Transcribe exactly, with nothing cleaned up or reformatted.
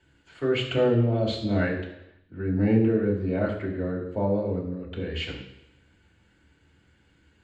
First turn last night, the remainder of the afterguard follow in rotation.